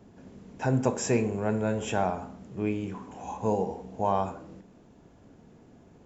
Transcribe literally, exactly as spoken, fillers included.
Tan Tock Seng Run Run Shaw Lui Hah Wah